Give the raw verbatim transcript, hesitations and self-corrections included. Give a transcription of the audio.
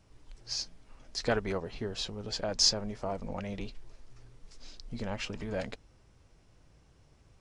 It's got to be over here, so we'll just add seventy-five and one eighty. You can actually do that.